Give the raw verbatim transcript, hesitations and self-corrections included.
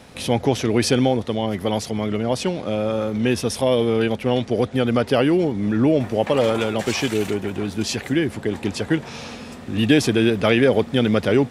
qui sont en cours sur le ruissellement, notamment avec Valence Romain Agglomération, euh, mais ça sera euh, éventuellement pour retenir des matériaux. L'eau, on ne pourra pas l'empêcher de, de, de, de circuler, il faut qu'elle qu'elle circule. L'idée, c'est d'arriver à retenir des matériaux